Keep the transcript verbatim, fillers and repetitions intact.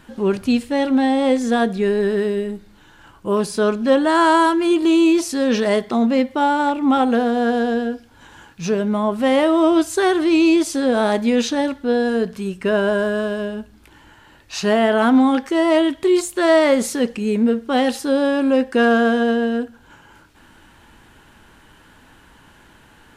pour t'y faire mes adieux. Au sort de la milice, j'ai tombé par malheur. Je m'en vais au service, adieu cher petit cœur. Cher amant, quelle tristesse qui me perce le cœur.